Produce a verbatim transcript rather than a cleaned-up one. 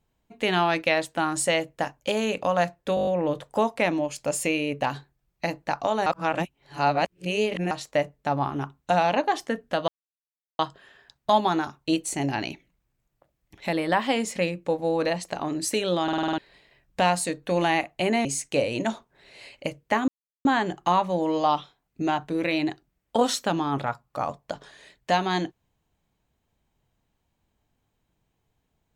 pointtina oikeastaan se, että ei ole tullut kokemusta siitä, että olen rakastettavana, rakastettava omana itsenäni. Eli läheisriippuvuudesta on silloin päässyt tulee enemmiskeino, että tämän avulla mä pyrin ostamaan rakkautta. Tämän